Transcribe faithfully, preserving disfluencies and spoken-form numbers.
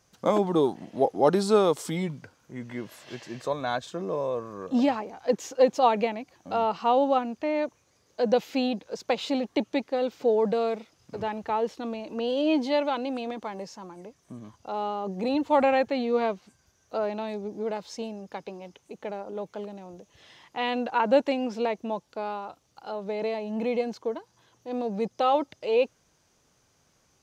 ఇప్పుడు what is the feed you give? It's it's all natural or? Yeah, yeah. It's it's organic. Mm. Uh, how ante uh, the feed, especially typical fodder, దానికి కావాల్సిన major అన్నీ మేమే పండిస్తామండి. Green fodder అయితే you have you know you would have seen cutting it ఇక్కడ లోకల్గానే ఉంది. And other things like మొక్క వేరే ingredients కూడా మేము వితౌట్ ఏ